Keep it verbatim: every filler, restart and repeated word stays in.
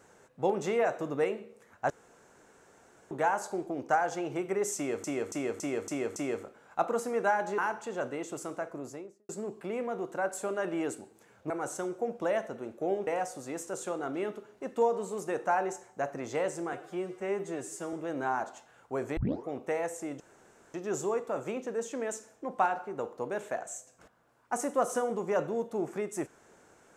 Bom dia, tudo bem? O gás com contagem regressiva. A proximidade da arte já deixa os santacruzenses no clima do tradicionalismo. Programação completa do encontro, ingressos e estacionamento e todos os detalhes da trigésima quinta edição do Enarte. O evento acontece de dezoito a vinte deste mês no Parque da Oktoberfest. A situação do viaduto Fritz